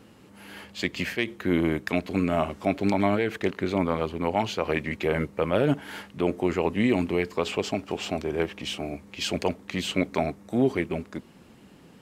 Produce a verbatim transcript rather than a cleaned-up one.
Ce qui fait que quand on, a, quand on en enlève quelques-uns dans la zone orange, ça réduit quand même pas mal. Donc aujourd'hui, on doit être à soixante pour cent d'élèves qui sont, qui, sont en, qui sont en cours et donc